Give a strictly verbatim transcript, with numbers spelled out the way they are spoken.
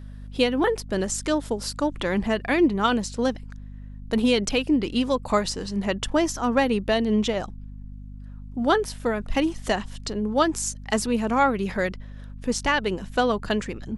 He had once been a skillful sculptor and had earned an honest living, but he had taken to evil courses and had twice already been in jail. Once for a petty theft, and once, as we had already heard, for stabbing a fellow countryman.